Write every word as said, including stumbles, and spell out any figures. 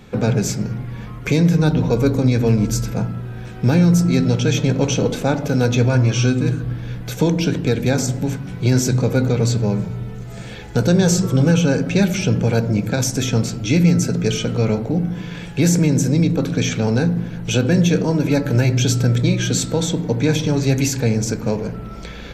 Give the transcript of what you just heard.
barbaryzmy, piętna duchowego niewolnictwa, mając jednocześnie oczy otwarte na działanie żywych, twórczych pierwiastków językowego rozwoju. Natomiast w numerze pierwszym poradnika z tysiąc dziewięćset pierwszego roku jest między innymi podkreślone, że będzie on w jak najprzystępniejszy sposób objaśniał zjawiska językowe.